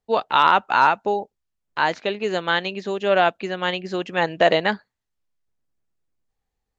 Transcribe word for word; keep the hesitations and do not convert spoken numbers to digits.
वो आप आप हो। आजकल के जमाने की सोच और आपकी जमाने की सोच में अंतर है ना।